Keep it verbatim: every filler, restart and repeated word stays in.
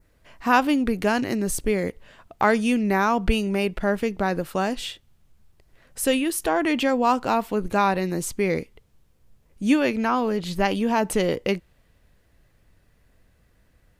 Having begun in the Spirit, are you now being made perfect by the flesh? So you started your walk off with God in the Spirit. You acknowledged that you had to